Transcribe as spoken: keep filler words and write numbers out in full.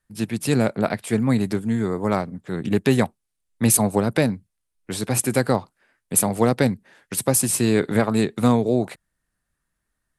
G P T, là, là, actuellement, il est devenu, euh, voilà, donc euh, il est payant. Mais ça en vaut la peine. Je sais pas si t'es d'accord, mais ça en vaut la peine. Je sais pas si c'est vers les vingt euros